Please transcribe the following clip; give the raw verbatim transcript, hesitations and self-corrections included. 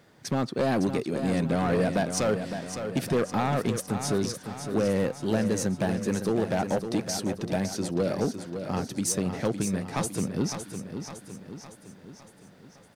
Six months? Yeah, we'll get you at the end, don't worry about that. So if there are instances where lenders and banks, and it's all about optics with the banks as well, uh, to be seen helping their customers,